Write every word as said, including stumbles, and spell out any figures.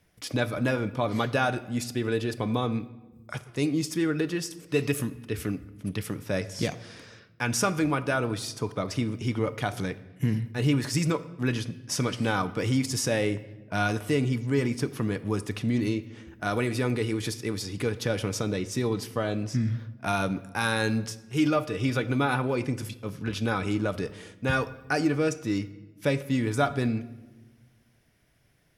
It's never, I've never been part of it. My dad used to be religious. My mum, I think, used to be religious. They're different, different from different faiths. Yeah. And something my dad always used to talk about was he he grew up Catholic, hmm. and he was because he's not religious so much now, but he used to say uh, the thing he really took from it was the community. Uh, when he was younger, he was just it was just, he'd go to church on a Sunday, he'd see all his friends, hmm. um, and he loved it. He was like, no matter what you think of, of religion now, he loved it. Now at university, faith for you, has that been